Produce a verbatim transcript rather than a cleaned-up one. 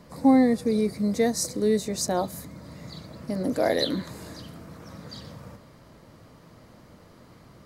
corners where you can just lose yourself in the garden.